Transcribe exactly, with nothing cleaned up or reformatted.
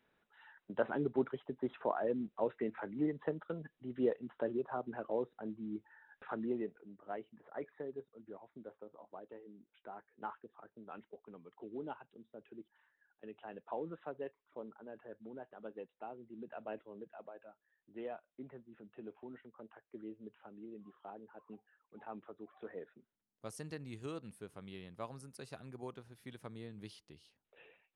Das Angebot richtet sich vor allem aus den Familienzentren, die wir installiert haben, heraus an die Familien im Bereich des Eichsfeldes, und wir hoffen, dass das auch weiterhin stark nachgefragt und in Anspruch genommen wird. Corona hat uns natürlich eine kleine Pause versetzt von anderthalb Monaten, aber selbst da sind die Mitarbeiterinnen und Mitarbeiter sehr intensiv im telefonischen Kontakt gewesen mit Familien, die Fragen hatten, und haben versucht zu helfen. Was sind denn die Hürden für Familien? Warum sind solche Angebote für viele Familien wichtig?